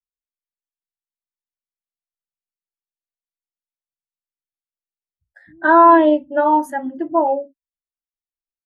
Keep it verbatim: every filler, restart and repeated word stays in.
Ai, nossa, é muito bom.